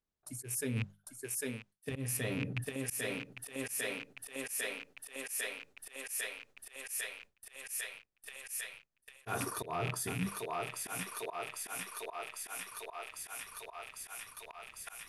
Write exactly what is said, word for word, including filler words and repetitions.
Fica sem, fica sem, tem sem, tem sem, tem sem, tem sem, tem sem, tem sem, tem sem, tem sem, tem sem. Ah, claro que sim, claro que sim, claro que sim, claro que sim, claro que sim, claro que sim, claro que sim.